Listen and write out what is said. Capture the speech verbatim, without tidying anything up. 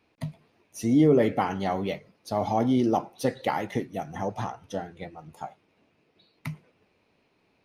只要你扮有型，就可以立即解決人口膨脹嘅問題